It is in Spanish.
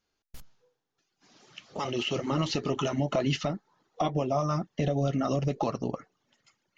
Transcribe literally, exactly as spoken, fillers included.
Cuando su hermano se proclamó califa, Abu al-Ala era gobernador de Córdoba.